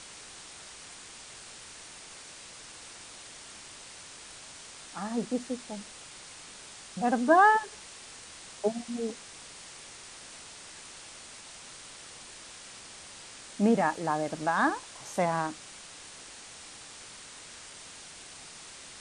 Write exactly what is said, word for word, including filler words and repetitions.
Ay, ¿qué es eso? ¿Verdad? Uh, Mira, la verdad, o sea,